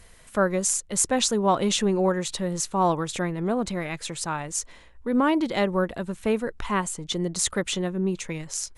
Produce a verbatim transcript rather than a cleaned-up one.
Fergus, especially while issuing orders to his followers during the military exercise, reminded Edward of a favorite passage in the description of Emetrius.